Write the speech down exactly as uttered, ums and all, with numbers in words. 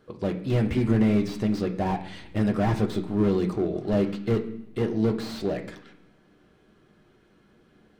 like E M P grenades, things like that, and the graphics look really cool. Like, it, it looks slick.